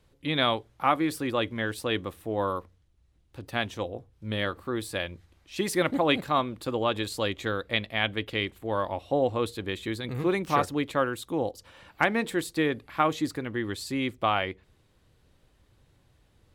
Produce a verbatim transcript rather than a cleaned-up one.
you know, obviously like Mayor Slade before potential Mayor Krewson, she's going to probably come to the legislature and advocate for a whole host of issues, including mm-hmm, possibly sure. charter schools. I'm interested how she's going to be received by